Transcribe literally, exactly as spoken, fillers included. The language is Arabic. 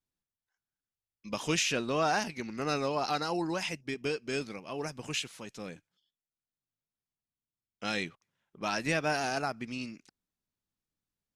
بخش اللي هو اهجم، ان انا اللي هو انا اول واحد بي بي بيضرب، اول واحد بخش في فايتايه. ايوه. بعديها بقى العب بمين؟